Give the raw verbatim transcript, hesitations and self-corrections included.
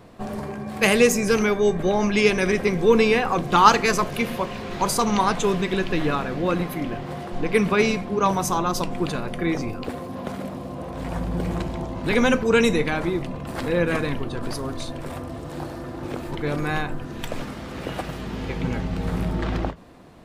पहले सीजन में वो वार्मली एंड एवरीथिंग वो नहीं है, अब डार्क है सबकी और सब माँ चोदने के लिए तैयार है, वो वाली फील है। लेकिन भाई पूरा मसाला सब कुछ है, क्रेजी है। लेकिन मैंने पूरा नहीं देखा अभी, मेरे रह रहे हैं कुछ एपिसोड्स। ओके अब मैं एक मिनट